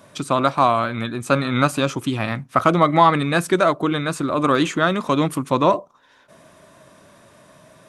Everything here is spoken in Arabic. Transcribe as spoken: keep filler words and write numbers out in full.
مش صالحة إن الإنسان الناس يعيشوا فيها يعني، فخدوا مجموعة من الناس كده أو كل الناس اللي قدروا يعيشوا يعني وخدوهم في الفضاء.